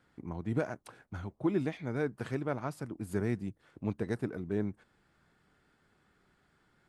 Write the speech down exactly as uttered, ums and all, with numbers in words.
ما هو دي بقى، ما هو كل اللي احنا ده، تخيلي بقى العسل والزبادي، منتجات الالبان.